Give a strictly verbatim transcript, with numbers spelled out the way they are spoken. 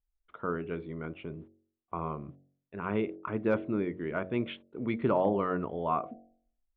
courage, as you mentioned. Um, and I, I definitely agree. I think sh- we could all learn a lot